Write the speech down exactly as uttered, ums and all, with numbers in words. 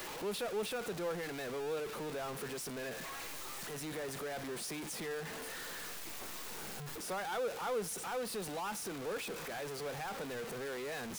We'll shut, we'll shut the door here in a minute, but we'll let it cool down for just a minute as you guys grab your seats here. Sorry, I was, I was, I was just lost in worship, guys, is what happened there at the very end.